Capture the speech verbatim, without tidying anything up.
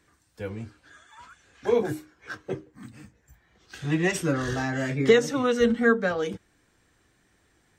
Dummy. Move! Look at this little lad right here. Guess who was in her belly?